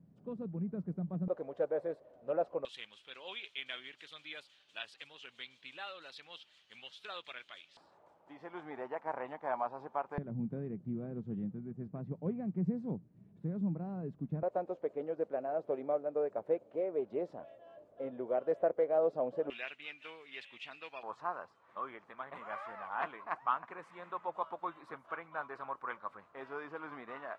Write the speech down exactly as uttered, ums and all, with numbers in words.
Cosas bonitas que están pasando que muchas veces no las conocemos, pero hoy en A Vivir que son días las hemos ventilado, las hemos mostrado para el país. Dice Luz Mireya Carreño, que además hace parte de la junta directiva de los oyentes de este espacio. Oigan, ¿qué es eso? Estoy asombrada de escuchar a tantos pequeños de Planadas Tolima hablando de café. ¡Qué belleza! En lugar de estar pegados a un celular viendo y escuchando babosadas. No, y el tema generacional, van creciendo poco a poco y se impregnan de ese amor por el café. Eso dice Luz Mireya.